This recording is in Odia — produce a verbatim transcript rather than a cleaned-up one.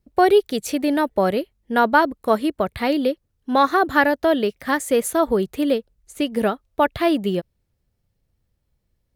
ପରି କିଛିଦିନ ପରେ ନବାବ୍ କହି ପଠାଇଲେ, ମହାଭାରତ ଲେଖା ଶେଷ ହୋଇଥିଲେ ଶୀଘ୍ର ପଠାଇଦିଅ ।